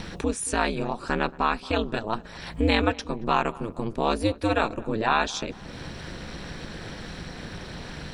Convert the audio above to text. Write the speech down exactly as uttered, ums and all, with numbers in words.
opusa Johana Pachelbela, nemačkog baroknog kompozitora, orguljaša i